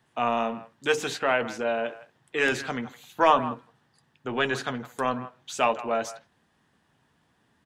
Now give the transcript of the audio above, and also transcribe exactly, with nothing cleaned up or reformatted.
Um, this describes that it is coming from, the wind is coming from southwest.